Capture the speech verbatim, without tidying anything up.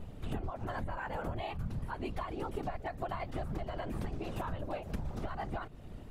शिरमौर में नजर आ रहे उन्होंने अधिकारियों की बैठक बुलाई जिसमें ललन सिंह भी शामिल हुए।